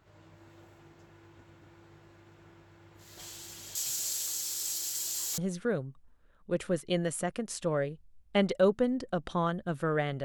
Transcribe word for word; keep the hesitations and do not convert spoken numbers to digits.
His room, which was in the second story and opened upon a veranda.